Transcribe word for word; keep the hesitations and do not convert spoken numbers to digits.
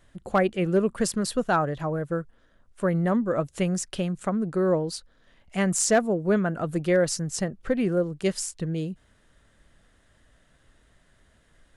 quite a little Christmas without it, however, for a number of things came from the girls, and several women of the garrison sent pretty little gifts to me.